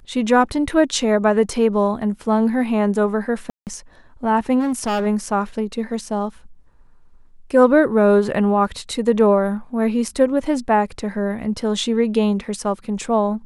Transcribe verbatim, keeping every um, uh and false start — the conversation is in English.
She dropped into a chair by the table and flung her hands over her face, laughing and sobbing softly to herself. Gilbert rose and walked to the door, where he stood with his back to her until she regained her self-control.